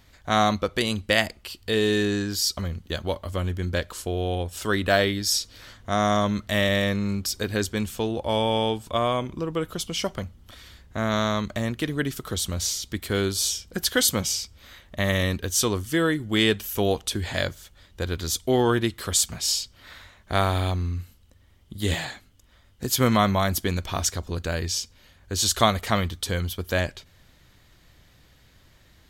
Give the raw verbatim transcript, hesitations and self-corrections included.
Um, but being back is, I mean, yeah, what, I've only been back for three days, um, and it has been full of um, a little bit of Christmas shopping, um, and getting ready for Christmas, because it's Christmas, and it's still a very weird thought to have, that it is already Christmas. Um, yeah, that's where my mind's been the past couple of days. It's just kind of coming to terms with that.